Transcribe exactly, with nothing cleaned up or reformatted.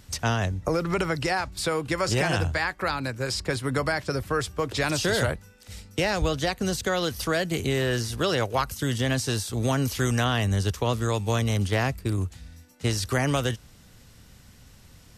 time. A little bit of a gap. So give us yeah. kind of the background of this, because we go back to the first book, Genesis, sure. right? Yeah, well, Jack and the Scarlet Thread is really a walk through Genesis one through nine. There's a twelve-year-old boy named Jack who his grandmother